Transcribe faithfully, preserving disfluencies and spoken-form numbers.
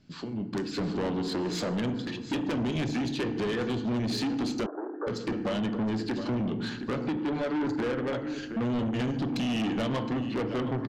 fundo percentual do seu orçamento, e também existe a ideia dos municípios também participarem com este fundo, para ter uma reserva no momento que dá uma preocupação com